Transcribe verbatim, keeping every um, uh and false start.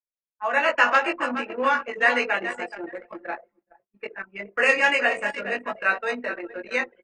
Ahora la etapa que continúa es la legalización del contrato, que también previa legalización del contrato de interventoría